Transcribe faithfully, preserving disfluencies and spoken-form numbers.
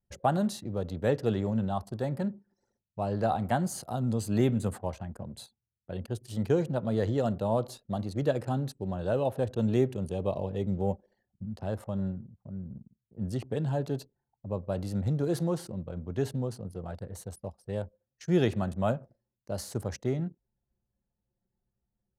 spannend, über die Weltreligionen nachzudenken, weil da ein ganz anderes Leben zum Vorschein kommt. Bei den christlichen Kirchen hat man ja hier und dort manches wiedererkannt, wo man selber auch vielleicht drin lebt und selber auch irgendwo 'n Teil von von in sich beinhaltet. Aber bei diesem Hinduismus und beim Buddhismus und so weiter ist das doch sehr schwierig manchmal, das zu verstehen.